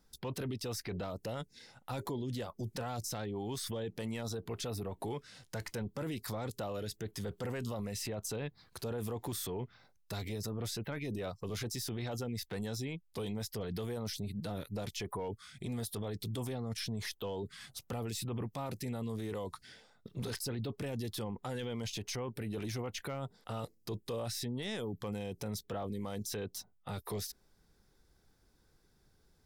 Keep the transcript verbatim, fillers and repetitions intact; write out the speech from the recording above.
spotrebiteľské dáta, ako ľudia utrácajú svoje peniaze počas roku, tak ten prvý kvartál, respektíve prvé dva mesiace, ktoré v roku sú, tak je to proste tragédia, lebo všetci sú vyhádzaní z peňazí, to investovali do vianočných dar- darčekov, investovali to do vianočných štol, spravili si dobrú party na nový rok, chceli dopriať deťom a neviem ešte čo, príde lyžovačka a toto asi nie je úplne ten správny mindset, ako